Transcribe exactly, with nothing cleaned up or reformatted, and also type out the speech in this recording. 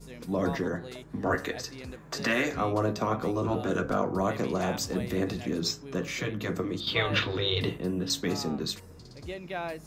larger market. Today, I want to talk a little bit about Rocket Lab's advantages that should give them a huge lead in the space industry. Again, guys,